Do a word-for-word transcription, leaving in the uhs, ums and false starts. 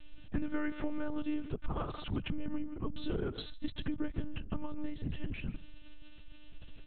and the very formality of the past which memory observes is to be reckoned among these intentions.